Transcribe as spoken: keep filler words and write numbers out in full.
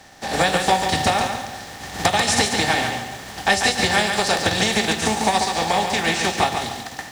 when I formed Kita, but I stayed behind. I stayed behind because I believe in the true cause of a multiracial party.